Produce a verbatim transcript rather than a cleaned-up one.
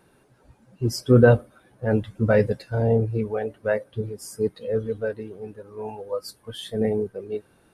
He stood up, and by the time he went back to his seat everybody in the room was questioning the meaning.